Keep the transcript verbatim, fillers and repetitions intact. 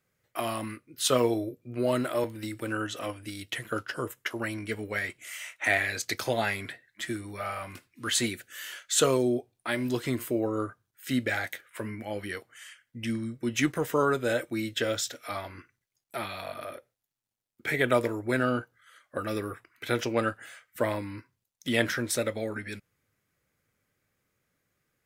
Um, so one of the winners of the Tinker Turf Terrain giveaway has declined to um, receive. So I'm looking for feedback from all of you. Do would you prefer that we just um, uh, pick another winner or another potential winner from the entrants that have already been